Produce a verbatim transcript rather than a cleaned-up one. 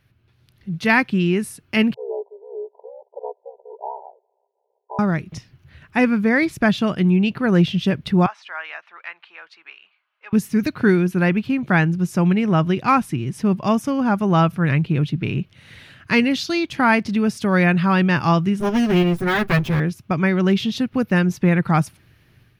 Jackie's, and... All right. I have a very special and unique relationship to Australia through N K O T B. It was through the cruise that I became friends with so many lovely Aussies who have also have a love for an N K O T B. I initially tried to do a story on how I met all of these lovely ladies in our adventures, but my relationship with them spanned across